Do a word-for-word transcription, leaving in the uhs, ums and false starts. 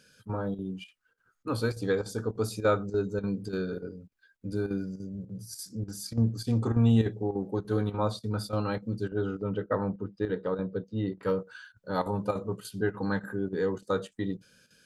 mais. Não sei, se tivesse essa capacidade de, de, de, de- de- de sin- sincronia com, o com o teu animal de estimação, não é? Que muitas vezes os donos acabam por ter aquela empatia, aquela a vontade para perceber como é que é o estado de espírito